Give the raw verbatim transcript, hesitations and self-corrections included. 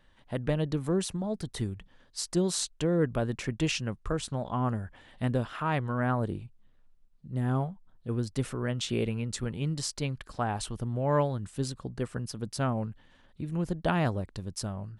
had been a diverse multitude, still stirred by the tradition of personal honor and a high morality. Now it was differentiating into an indistinct class with a moral and physical difference of its own, even with a dialect of its own.